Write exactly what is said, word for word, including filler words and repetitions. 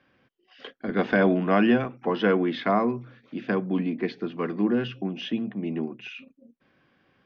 Agafeu una olla, poseu-hi sal i feu bullir aquestes verdures uns cinc minuts.